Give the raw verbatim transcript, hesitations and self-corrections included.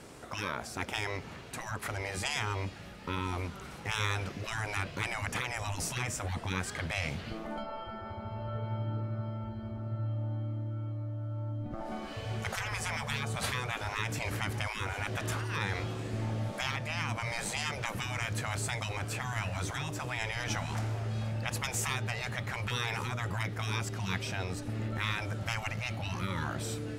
class. I came to work for the museum um, and learned that I knew a tiny little slice of what glass could be. The Cray Museum of Glass was founded in nineteen fifty-one, and at the time, the idea of a museum devoted to a single material was relatively unusual. It's been said that you could combine other great glass collections and they would equal ours.